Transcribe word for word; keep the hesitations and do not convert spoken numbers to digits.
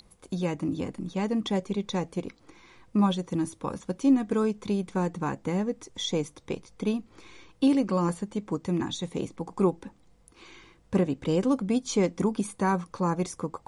jedan jedan jedan četiri četiri. Možete nas pozvati na broj tri dva dva devet šest pet tri ili glasati putem naše Facebook grupe. Prvi predlog bit će drugi stav klavirskog